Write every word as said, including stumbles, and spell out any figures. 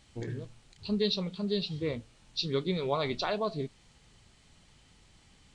거거든요. 탄젠시하면 탄젠시인데 지금 여기는 워낙에 짧아서 이렇게